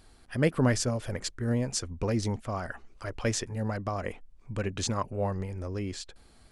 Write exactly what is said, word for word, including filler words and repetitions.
I make for myself an experience of blazing fire. I place it near my body, but it does not warm me in the least.